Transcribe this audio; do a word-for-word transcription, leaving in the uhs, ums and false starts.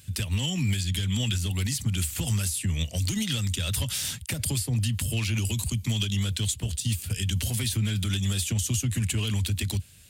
alternants, mais également des organismes de formation. En deux mille vingt-quatre, quatre cent dix projets de recrutement d'animateurs sportifs et de professionnels de l'animation socioculturelle ont été